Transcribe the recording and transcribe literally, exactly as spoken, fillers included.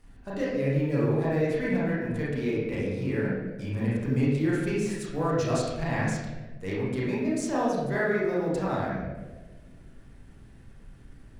A dead Yeti No had a three hundred fifty-eight day year. Even if the mid-year feasts were just past, they were giving themselves very little time.